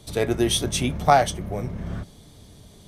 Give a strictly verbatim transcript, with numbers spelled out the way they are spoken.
instead of this the cheap plastic one.